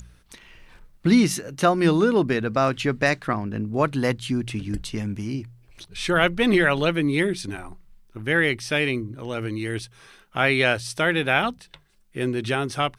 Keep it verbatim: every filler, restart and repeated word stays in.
Please tell me a little bit about your background and what led you to U T M B. Sure. I've been here eleven years now. A very exciting eleven years. I uh, started out in the Johns Hopkins